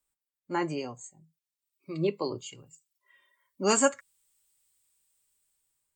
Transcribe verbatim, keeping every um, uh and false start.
Надеялся. Не получилось. Глаза